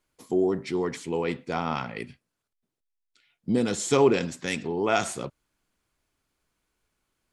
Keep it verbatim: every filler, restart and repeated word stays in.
before George Floyd died. Minnesotans think less of